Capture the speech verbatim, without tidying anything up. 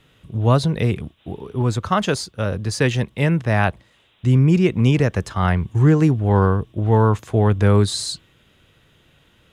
wasn't a it was a conscious uh, decision in that the immediate need at the time really were were for those